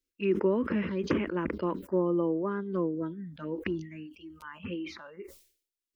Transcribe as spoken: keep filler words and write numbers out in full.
如果佢喺赤鱲角過路灣路搵唔到便利店買汽水